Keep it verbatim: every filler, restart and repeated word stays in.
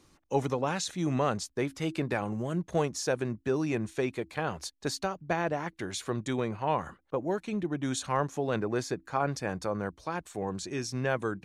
Over the last few months, they've taken down one point seven billion fake accounts to stop bad actors from doing harm. But working to reduce harmful and illicit content on their platforms is never